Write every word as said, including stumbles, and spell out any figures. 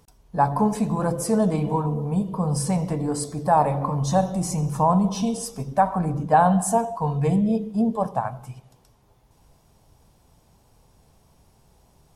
La configurazione dei volumi consente di ospitare concerti sinfonici, spettacoli di danza, convegni importanti.